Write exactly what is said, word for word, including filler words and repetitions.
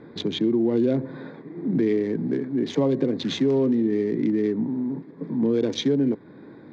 La sociedad uruguaya de, de, de suave transición y de, y de moderación en los